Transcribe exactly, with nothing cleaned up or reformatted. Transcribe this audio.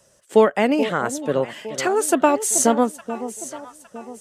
For any hospital, tell us about some of